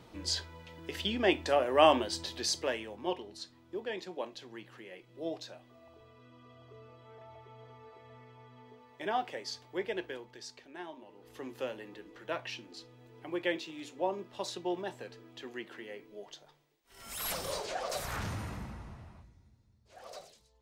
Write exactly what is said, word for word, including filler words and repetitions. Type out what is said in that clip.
If you make dioramas to display your models, you're going to want to recreate water. In our case, we're going to build this canal model from Verlinden Productions, and we're going to use one possible method to recreate water.